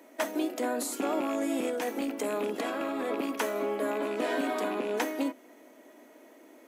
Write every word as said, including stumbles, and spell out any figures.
Let me down slowly, let me down, down, let me down, down, let me down, let me